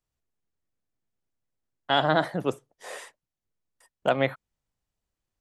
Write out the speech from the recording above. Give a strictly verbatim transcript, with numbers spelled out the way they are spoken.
Ah, pues está mejor.